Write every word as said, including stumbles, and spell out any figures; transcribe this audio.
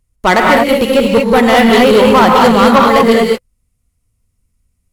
படத்திற்கு ticket book பண்ண விலை ரொம்ப அதிகமாக உள்ளது.